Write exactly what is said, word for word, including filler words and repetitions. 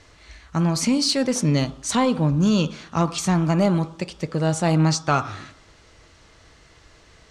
あの先週ですね、最後に青木さんがね持ってきてくださいました